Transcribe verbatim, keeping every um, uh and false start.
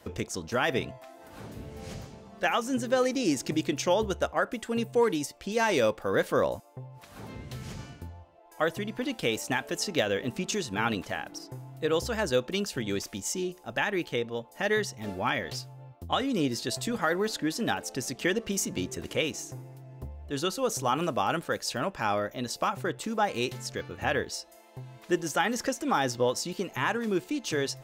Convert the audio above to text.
Pixel driving. Thousands of L E Ds can be controlled with the A R P twenty forty's P I O peripheral. Our three D printed case snap fits together and features mounting tabs. It also has openings for U S B C, a battery cable, headers, and wires. All you need is just two hardware screws and nuts to secure the P C B to the case. There's also a slot on the bottom for external power and a spot for a two by eight strip of headers. The design is customizable, so you can add or remove features